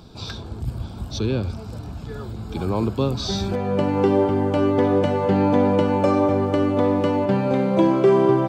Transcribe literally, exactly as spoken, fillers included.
So yeah, getting on the bus.